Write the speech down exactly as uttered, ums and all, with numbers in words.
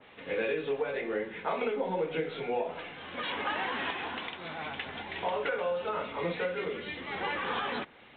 And that is a wedding ring. I'm going to go home and drink some water. All good all the time. I'm going to start doing this.